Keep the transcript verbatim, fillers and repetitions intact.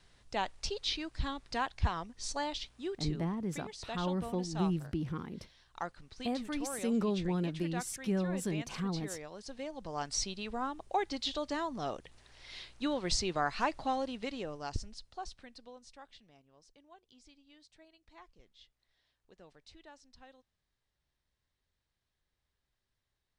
dot teach u comp dot com slash YouTube. And that is a powerful leave behind. Our complete Every single one of these skills and talents is available on C D ROM or digital download. You will receive our high-quality video lessons plus printable instruction manuals in one easy-to-use training package. With over two dozen titles